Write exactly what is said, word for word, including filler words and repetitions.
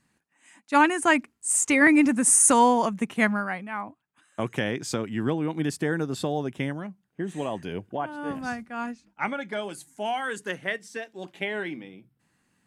John is like staring into the soul of the camera right now. Okay, so you really want me to stare into the soul of the camera? Here's what I'll do. Watch oh this. Oh, my gosh. I'm going to go as far as the headset will carry me.